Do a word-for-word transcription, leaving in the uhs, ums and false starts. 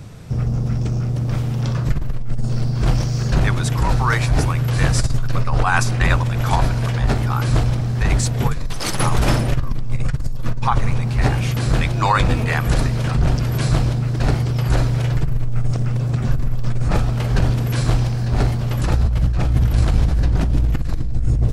It was corporations like this that put the last nail in the coffin for mankind. They exploited technology for their own gains, pocketing the cash and ignoring the damage they've done.